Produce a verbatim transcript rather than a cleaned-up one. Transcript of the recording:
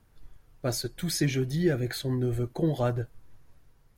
Passe tous ses jeudis avec son neveu Conrad.